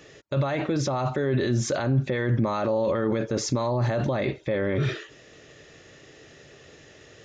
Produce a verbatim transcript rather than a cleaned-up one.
The bike was offered as unfaired model or with a small headlight fairing.